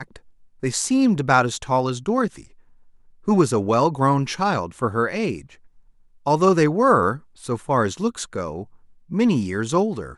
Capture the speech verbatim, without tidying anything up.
they seemed about as tall as Dorothy, who was a well-grown child for her age, although they were, so far as looks go, many years older.